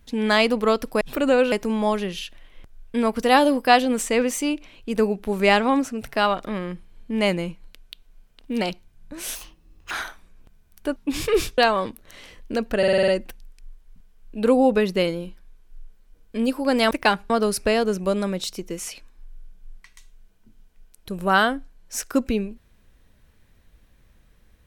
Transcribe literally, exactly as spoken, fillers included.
най-доброто, което продължа, ето можеш. Но ако трябва да го кажа на себе си и да го повярвам, съм такава, м- не, не, не. Трябвам напред. Друго убеждение. Никога няма така. Няма да успея да сбъдна мечтите си. Това, скъпи